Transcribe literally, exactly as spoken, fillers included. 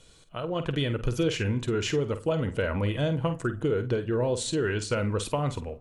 I want to be in a position to assure the Fleming family and Humphrey Good that you're all serious and responsible.